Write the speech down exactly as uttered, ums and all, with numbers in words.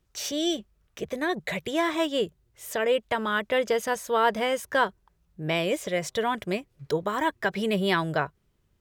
छी! कितना घटिया है ये, सड़े टमाटर जैसा स्वाद है इसका। मैं इस रेस्टोरेंट में दोबारा कभी नहीं आऊँगा।